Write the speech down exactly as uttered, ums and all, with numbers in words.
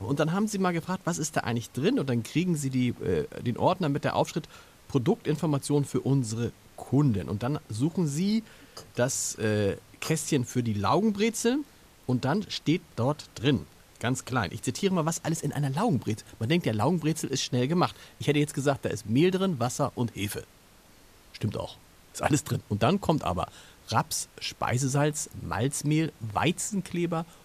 Und dann haben sie mal gefragt, was ist da eigentlich drin? Und dann kriegen sie die, äh, den Ordner mit der Aufschrift Produktinformationen für unsere Kunden. Und dann suchen sie das äh, Kästchen für die Laugenbrezel und dann steht dort drin, ganz klein. Ich zitiere mal, was alles in einer Laugenbrezel. Man denkt, der Laugenbrezel ist schnell gemacht. Ich hätte jetzt gesagt, da ist Mehl drin, Wasser und Hefe. Stimmt auch. Ist alles drin. Und dann kommt aber Raps, Speisesalz, Malzmehl, Weizenkleber,